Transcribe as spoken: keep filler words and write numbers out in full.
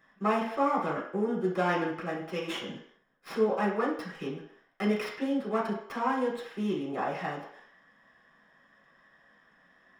My father owned the diamond plantation, so I went to him and explained what a tired feeling I had.